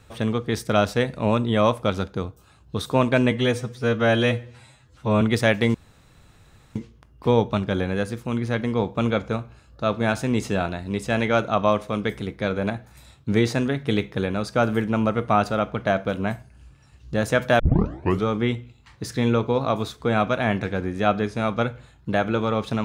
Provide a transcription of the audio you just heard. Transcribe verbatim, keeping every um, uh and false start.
Option को किस तरह से ऑन या ऑफ़ कर सकते हो। उसको ऑन करने के लिए सबसे पहले फ़ोन की सेटिंग को ओपन कर लेना। जैसे फ़ोन की सेटिंग को ओपन करते हो तो आपको यहाँ से नीचे जाना है। नीचे आने के बाद अबाउट फ़ोन पे क्लिक कर देना है, विजन पे क्लिक कर लेना। उसके बाद बिल्ड नंबर पे पाँच बार आपको टैप करना है। जैसे आप टैप जो भी स्क्रीन लॉक हो आप उसको यहाँ पर एंटर कर दीजिए। आप देखते हैं यहाँ पर डेवलपर ऑप्शन